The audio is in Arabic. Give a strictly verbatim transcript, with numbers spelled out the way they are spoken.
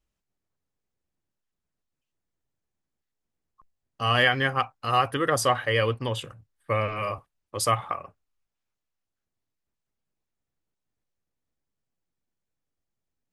اه يعني ه- هعتبرها صح، هي و12. ف فصح آه.